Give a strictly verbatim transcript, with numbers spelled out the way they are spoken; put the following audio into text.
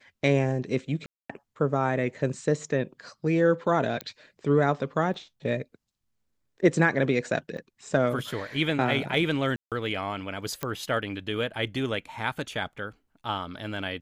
And if you can provide a consistent, clear product throughout the project, it's not going to be accepted. So for sure. Even uh, I, I even learned early on when I was first starting to do it, I do like half a chapter. Um, and then I